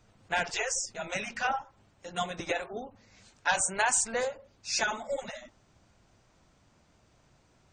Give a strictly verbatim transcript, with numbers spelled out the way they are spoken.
نرجس یا ملیکا نام دیگر او از نسل شمعونه.